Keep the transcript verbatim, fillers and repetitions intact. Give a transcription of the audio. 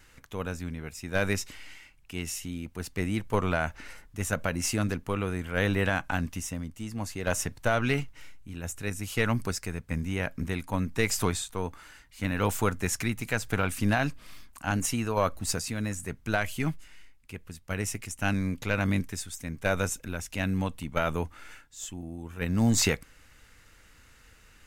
rectoras de universidades que si pues pedir por la desaparición del pueblo de Israel era antisemitismo, si era aceptable, y las tres dijeron pues que dependía del contexto. Esto generó fuertes críticas, pero al final han sido acusaciones de plagio que pues parece que están claramente sustentadas las que han motivado su renuncia.